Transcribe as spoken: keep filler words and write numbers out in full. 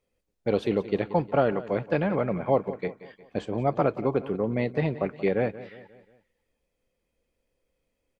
Pero si lo quieres comprar y lo puedes tener, bueno, mejor, porque eso es un aparatico que tú lo metes en cualquier,